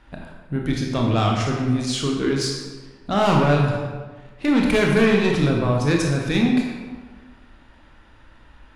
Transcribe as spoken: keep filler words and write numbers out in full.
repeated Danglars, shrugging his shoulders. Ah, well, he would care very little about it, I think.